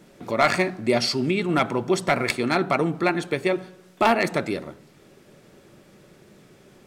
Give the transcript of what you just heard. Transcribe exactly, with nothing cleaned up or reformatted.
Coraje de asumir una propuesta regional para un plan especial para esta tierra.